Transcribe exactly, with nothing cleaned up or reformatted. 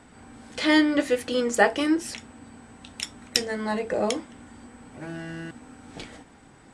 ten to fifteen seconds and then let it go.